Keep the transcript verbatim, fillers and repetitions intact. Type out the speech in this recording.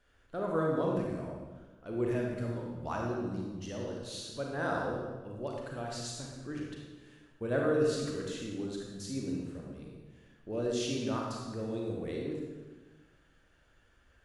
Not over a month ago, I would have become violently jealous, but now, of what could I suspect Bridget? Whatever the secret she was concealing from me, was she not going away with